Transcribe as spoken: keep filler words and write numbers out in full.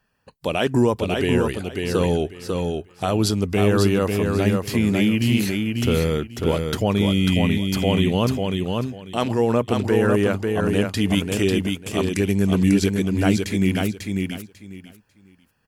But I grew up in the Bay Area, in the Bay so Area. so I was in the Bay Area from nineteen eighty to, to what, twenty twenty-one. I'm growing up in the Bay Area. I'm an M T V kid. I'm getting into music in nineteen eighty.